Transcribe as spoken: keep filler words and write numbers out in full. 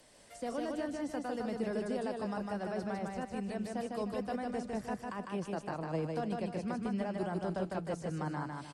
Segons l'Agència Estatal de Meteorologia, a la comarca del Baix Maestrat tindrem cel completament despejat aquesta tarda, tònica que es mantindrà durant tot el cap de setmana.